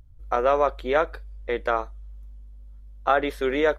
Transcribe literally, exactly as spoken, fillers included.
adabakiak eta hari zuriak